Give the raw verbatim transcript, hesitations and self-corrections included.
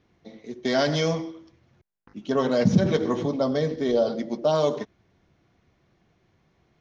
este año, y quiero agradecerle profundamente al diputado que